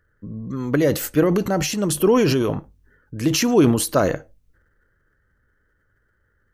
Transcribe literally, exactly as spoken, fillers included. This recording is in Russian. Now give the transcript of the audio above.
Блядь, в первобытно-общинном строе живем? Для чего ему стая?